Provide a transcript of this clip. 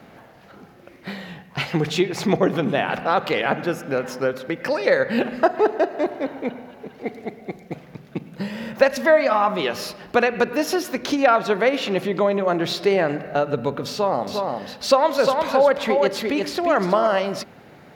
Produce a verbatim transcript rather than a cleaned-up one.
Which is more than that. Okay, I'm just, let's, let's be clear. That's very obvious, but, but this is the key observation if you're going to understand uh, the book of Psalms. Psalms, Psalms as Psalms poetry, poetry, it speaks, it speaks to our minds.